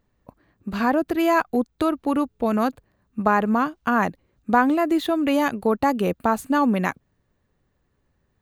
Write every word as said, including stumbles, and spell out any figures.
ᱵᱷᱟᱨᱚᱛ ᱨᱮᱭᱟᱜ ᱩᱛᱛᱚᱨᱼᱯᱩᱨᱩᱵ ᱯᱚᱱᱚᱛ, ᱵᱟᱨᱢᱟ ᱟᱨ ᱵᱟᱝᱞᱟᱫᱤᱥᱚᱢ ᱨᱮᱭᱟᱜ ᱜᱚᱴᱟ ᱜᱮ ᱯᱟᱥᱱᱟᱣ ᱢᱮᱱᱟᱜ᱾